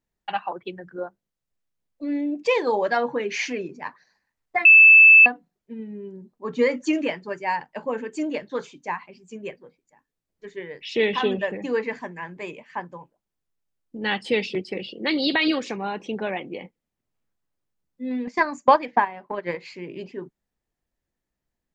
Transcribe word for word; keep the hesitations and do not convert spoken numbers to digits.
的好听的歌。嗯，这个我倒会试一下，但是嗯，我觉得经典作家或者说经典作曲家还是经典作曲家，就是他们的地位是很难被撼动的。那确实确实。那你一般用什么听歌软件？嗯，像 Spotify 或者是 YouTube。